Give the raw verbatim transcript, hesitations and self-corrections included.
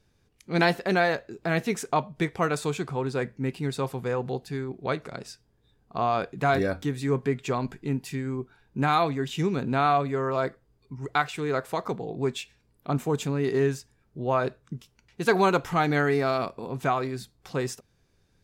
And I and I and I think a big part of that social code is like making yourself available to white guys. Uh, that yeah. gives you a big jump into now you're human. Now you're like actually like fuckable, which unfortunately is what it's like one of the primary uh, values placed.